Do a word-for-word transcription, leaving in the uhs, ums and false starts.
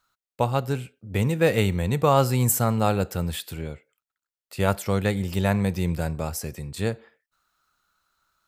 Bahadır beni ve Eymen'i bazı insanlarla tanıştırıyor. Tiyatroyla ilgilenmediğimden bahsedince